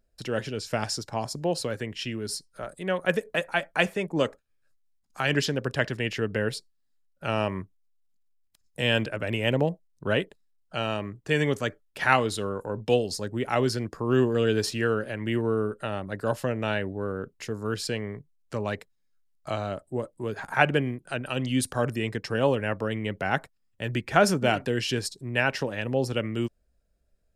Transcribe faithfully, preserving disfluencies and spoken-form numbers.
the direction as fast as possible. So I think she was, uh, you know, I think, I, I think, look, I understand the protective nature of bears, um, and of any animal, right? Um, same thing with like cows or, or bulls. Like we, I was in Peru earlier this year, and we were, um, my girlfriend and I were traversing the, like, uh, what, what had been an unused part of the Inca Trail. They're now bringing it back. And because of that, mm-hmm. there's just natural animals that have moved